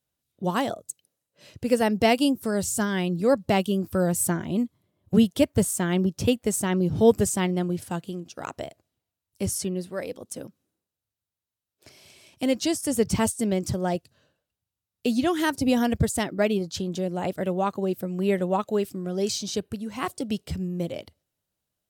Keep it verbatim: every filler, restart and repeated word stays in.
wild because I'm begging for a sign. You're begging for a sign. We get the sign. We take the sign. We hold the sign and then we fucking drop it as soon as we're able to. And it just is a testament to like, you don't have to be one hundred percent ready to change your life or to walk away from weird or walk away from a relationship, but you have to be committed.